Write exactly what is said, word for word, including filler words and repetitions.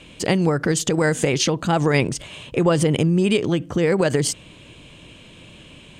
and workers to wear facial coverings. It wasn't immediately clear whether